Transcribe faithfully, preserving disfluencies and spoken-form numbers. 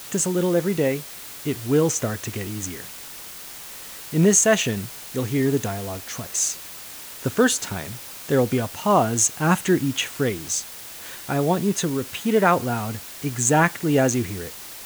Practice a little every day, it will start to get easier. In this session, you'll hear the dialogue twice. The first time, there will be a pause after each phrase. I want you to repeat it out loud exactly as you hear it.